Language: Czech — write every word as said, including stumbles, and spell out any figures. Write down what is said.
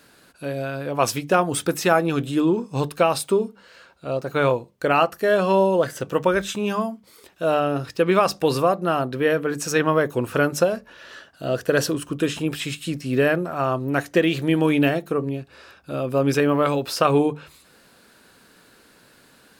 Já vás vítám u speciálního dílu Hotcastu, takového krátkého, lehce propagačního. Chtěl bych vás pozvat na dvě velice zajímavé konference, které se uskuteční příští týden a na kterých mimo jiné, kromě velmi zajímavého obsahu,